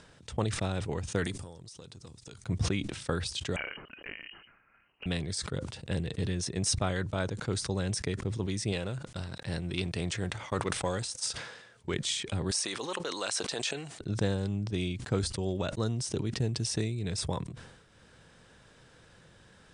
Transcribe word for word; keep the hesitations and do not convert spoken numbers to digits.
twenty-five or thirty poems led to the, the complete first draft manuscript, and it is inspired by the coastal landscape of Louisiana uh, and the endangered hardwood forests, which uh, receive a little bit less attention than the coastal wetlands that we tend to see, you know, swamp.